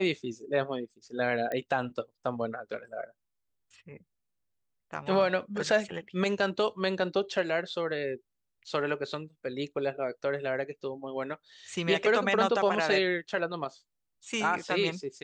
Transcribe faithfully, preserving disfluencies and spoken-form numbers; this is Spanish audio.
difícil, es muy difícil, la verdad. Hay tantos tan buenos actores, la verdad. Sí, Y estamos bueno, pues, con sabes, excelente. me encantó, me encantó charlar sobre, sobre lo que son tus películas, los actores, la verdad que estuvo muy bueno. Sí, Y mira que espero que tomé pronto nota podamos para ver. seguir charlando más. Ah, Sí, sí, también. sí, sí.